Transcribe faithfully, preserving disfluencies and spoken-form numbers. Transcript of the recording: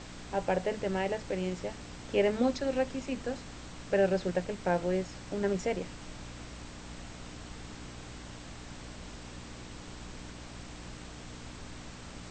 aparte del tema de la experiencia, quieren muchos requisitos, pero resulta que el pago es una miseria.